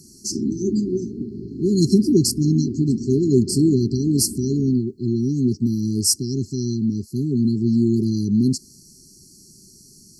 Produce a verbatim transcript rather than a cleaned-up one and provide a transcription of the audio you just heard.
So, yeah, yeah, I think you explained that pretty clearly, too. Like, I was following along with my Spotify on my phone whenever you would uh, mention